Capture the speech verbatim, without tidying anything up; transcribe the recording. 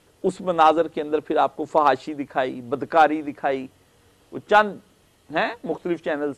उस मनाजर के अंदर फिर आपको फहाशी दिखाई, बदकारी दिखाई, वो चंद हैं मुख्तलिफ चैनल्स